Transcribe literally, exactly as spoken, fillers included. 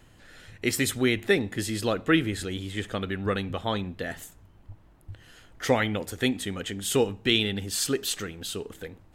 It's this weird thing, because he's like, previously, he's just kind of been running behind death, trying not to think too much, and sort of being in his slipstream sort of thing.